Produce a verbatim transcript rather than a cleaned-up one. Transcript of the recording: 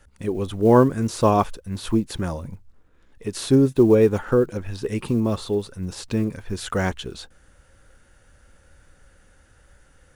It was warm and soft and sweet-smelling. It soothed away the hurt of his aching muscles and the sting of his scratches.